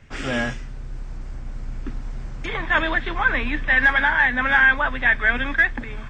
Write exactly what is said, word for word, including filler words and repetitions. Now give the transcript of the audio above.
Yeah. You didn't tell me what you wanted. You said number nine. Number nine what? We got grilled and crispy.